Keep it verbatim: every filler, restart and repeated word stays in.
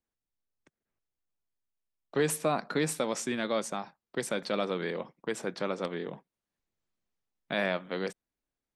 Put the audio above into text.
Questa, questa posso dire una cosa? Questa già la sapevo, questa già la sapevo. Eh, vabbè,